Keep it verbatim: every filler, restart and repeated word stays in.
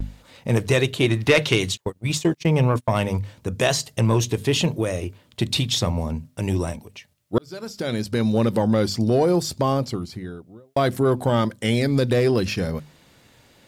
and have dedicated decades toward researching and refining the best and most efficient way to teach someone a new language. Rosetta Stone has been one of our most loyal sponsors here at Real Life, Real Crime and The Daily Show.